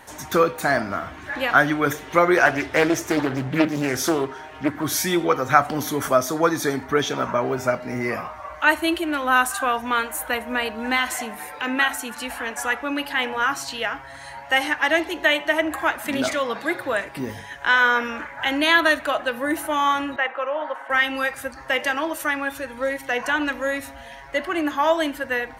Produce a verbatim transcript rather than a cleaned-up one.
third time now. Yeah. And you were probably at the early stage of the building here, so you could see what has happened so far. So what is your impression about what's happening here? I think in the last twelve months they've made massive a massive difference. Like when we came last year, they ha- I don't think they, they hadn't quite finished no. all the brickwork. Yeah. Um, and now they've got the roof on. They've got all the framework for. They've done all the framework for the roof. They've done the roof. They're putting the hole in for the